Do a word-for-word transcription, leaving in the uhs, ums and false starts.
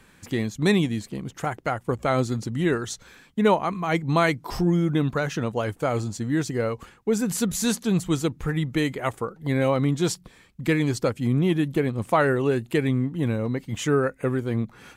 games, many of these games track back for thousands of years. You know, my my crude impression of life thousands of years ago was that subsistence was a pretty big effort. You know, I mean, just getting the stuff you needed, getting the fire lit, getting, you know, making sure everything